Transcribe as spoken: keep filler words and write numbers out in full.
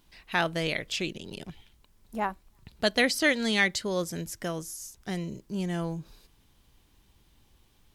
how they are treating you. Yeah. But there certainly are tools and skills and, you know,